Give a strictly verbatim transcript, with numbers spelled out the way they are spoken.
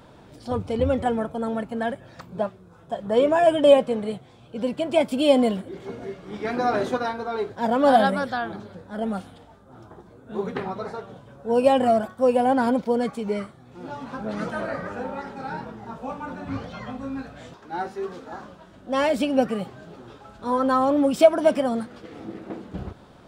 ಸ್ವಲ್ಪ ತಲೆ ಮೆಂಟಲ್ ಮಾಡ್ಕೊಂಡು ಹಂಗೆ ಮಾಡ್ಕೊಂಡಾಡಿ ದಯಮಾಡಿ ಹೇಳ್ತೀನಿ ರೀ ಇದಕ್ಕಿಂತ ಹೆಚ್ಚಿಗೆ ಏನಿಲ್ಲ ಆರಾಮ ಆರಾಮ ಹೋಗ್ಯಾಳ್ರಿ ಅವ್ರ ಅಕ್ಕ ಹೋಗ್ಯಾಳ ನಾನು ಫೋನ್ ಹಚ್ಚಿದ್ದೆ ನ್ಯಾಯ ಸಿಗ್ಬೇಕ್ರಿ ಅವನು ಅವನು ಮುಗಿಸೇ ಬಿಡ್ಬೇಕ್ರಿ ಅವನ